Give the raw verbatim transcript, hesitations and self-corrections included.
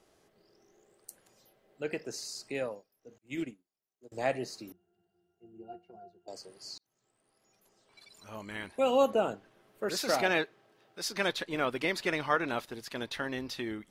Look at the skill, the beauty, the majesty in the electrolyzer puzzles. Oh man. Well, well done. First this try. is gonna. This is gonna. You know, the game's getting hard enough that it's gonna turn into